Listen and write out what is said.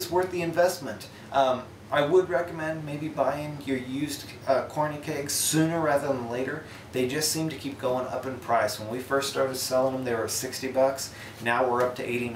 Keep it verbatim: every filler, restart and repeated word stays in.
it's worth the investment. Um, I would recommend maybe buying your used uh, corny kegs sooner rather than later. They just seem to keep going up in price. When we first started selling them, they were sixty bucks. Now we're up to eighty-nine.